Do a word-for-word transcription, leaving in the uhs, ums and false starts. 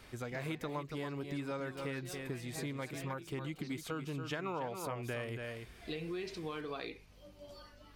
He's like, I hate to lump you in with these other kids because you seem like a smart kid. You could be Surgeon General someday. Linguist worldwide.